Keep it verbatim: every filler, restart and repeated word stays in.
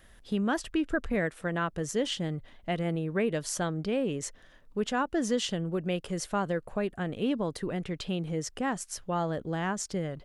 He must be prepared for an opposition at any rate of some days, which opposition would make his father quite unable to entertain his guests while it lasted.